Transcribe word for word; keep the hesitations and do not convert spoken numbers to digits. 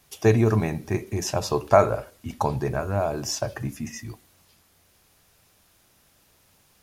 Posteriormente es azotada y condenada al sacrificio.